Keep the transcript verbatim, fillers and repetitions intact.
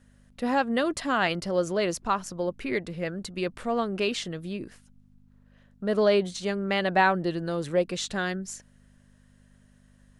To have no tie until as late as possible appeared to him to be a prolongation of youth. Middle-aged young men abounded in those rakish times.